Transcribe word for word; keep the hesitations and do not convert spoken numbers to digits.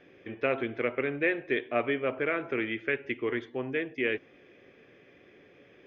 diventato intraprendente, aveva peraltro i difetti corrispondenti ai